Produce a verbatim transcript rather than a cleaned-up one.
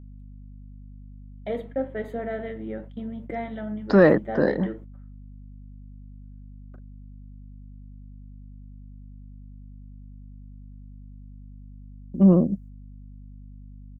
Es profesora de bioquímica en la Universidad de Duke. Mm.